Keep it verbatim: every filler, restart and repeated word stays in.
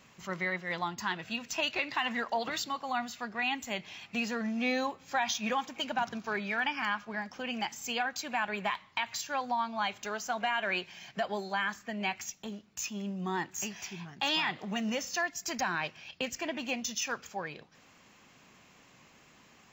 for a very, very long time. If you've taken kind of your older smoke alarms for granted, these are new, fresh. You don't have to think about them for a year and a half. We're including that C R two battery, that extra long life Duracell battery that will last the next eighteen months. eighteen months. And wow. when this starts to die, it's going to begin to chirp for you.